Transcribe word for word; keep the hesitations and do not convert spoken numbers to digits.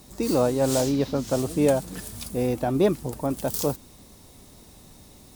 Allá en la Villa Santa Lucía eh, también, pues cuántas cosas.